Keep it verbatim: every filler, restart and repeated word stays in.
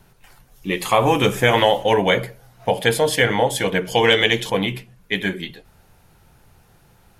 Les travaux de Fernand Hollweg portent essentiellement sur des problèmes électroniques et de vide.